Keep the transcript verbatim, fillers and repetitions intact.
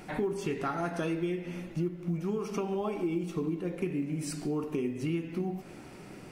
করছে তারা চাইবে যে পুজোর সময় এই ছবিটাকে রিলিজ করতে, যেহেতু